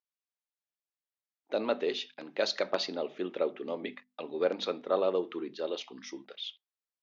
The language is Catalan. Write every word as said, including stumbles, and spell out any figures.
Tanmateix, en cas que passin el filtre autonòmic, el govern central ha d'autoritzar les consultes.